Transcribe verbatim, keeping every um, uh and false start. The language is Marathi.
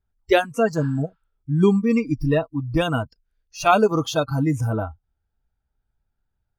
त्यांचा जन्म लुंबिनी इथल्या उद्यानात शालवृक्षाखाली झाला.